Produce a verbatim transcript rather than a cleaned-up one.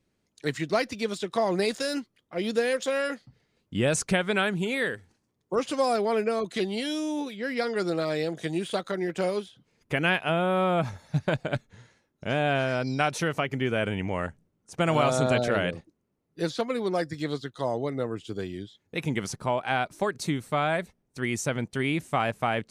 If you'd like to give us a call, Nathan, are you there, sir? Yes, Kevin, I'm here. First of all, I want to know, can you, you're younger than I am, can you suck on your toes? Can I? Uh, uh I'm not sure if I can do that anymore. It's been a while uh, since I tried. If somebody would like to give us a call, what numbers do they use? They can give us a call at four two five, three seven three, five five